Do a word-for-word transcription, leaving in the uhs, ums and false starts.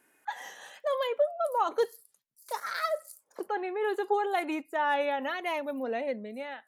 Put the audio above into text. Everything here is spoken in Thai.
ทำไมเพิ่งมาบอก คือ คือตอนนี้ไม่รู้จะพูดอะไร ดีใจอะ หน้าแดงไปหมดแล้ว เห็นไหมเนี่ย?